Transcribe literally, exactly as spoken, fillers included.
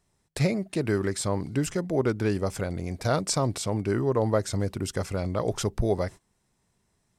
tänker du liksom, du ska både driva förändring internt samtidigt som du och de verksamheter du ska förändra också påverkar